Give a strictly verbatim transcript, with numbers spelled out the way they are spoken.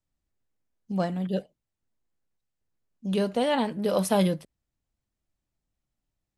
Bueno, yo, yo te garantizo, o sea, yo